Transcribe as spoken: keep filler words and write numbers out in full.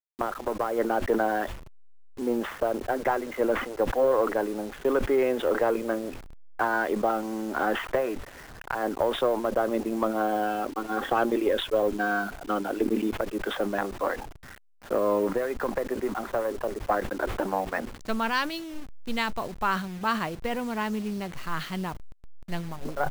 mga kababayan natin na minsan uh, galing sila Singapore or galing ng Philippines or galing ng uh, ibang uh, state. And also madami ding mga mga family as well na ano na lumilipat dito sa Melbourne. So very competitive ang sa rental department at the moment. So maraming pinapaupahang bahay pero marami ring naghahanap ng mauupahan.